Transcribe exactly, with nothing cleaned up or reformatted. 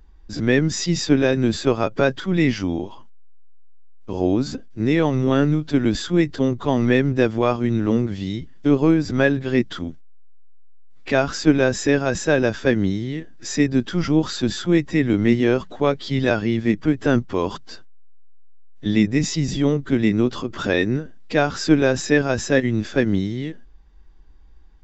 même si cela ne sera pas tous les jours. Rose, néanmoins nous te le souhaitons quand même d'avoir une longue vie, heureuse malgré tout. Car cela sert à ça la famille, c'est de toujours se souhaiter le meilleur quoi qu'il arrive et peu importe les décisions que les nôtres prennent, car cela sert à ça une famille.